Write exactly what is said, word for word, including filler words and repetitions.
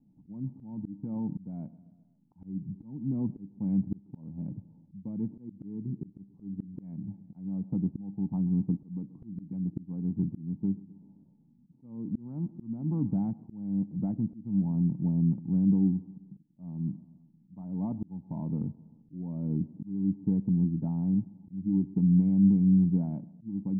One small detail that I don't know if they plan to this far ahead, but if they did, it just proves again. I know I've said this multiple times in this episode, but it proves again that these writers are geniuses. So you rem- remember back when, back in season one, when Randall's um, biological father was really sick and was dying, and he was demanding that, he was like